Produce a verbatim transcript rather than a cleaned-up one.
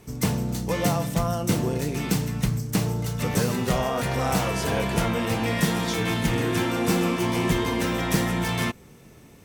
Well, I'll find a way, but them dark clouds, they're coming into view.